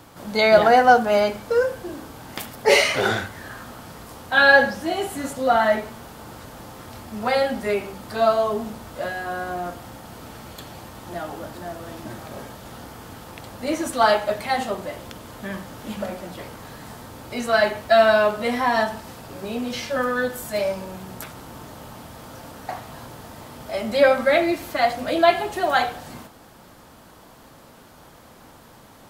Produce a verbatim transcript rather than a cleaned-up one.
There yeah. a little bit. uh, this is like when they go. Uh, no, no, no, no. This is like a casual day mm. in my country. It's like uh, they have mini shirts and and they are very fashionable. In my country, like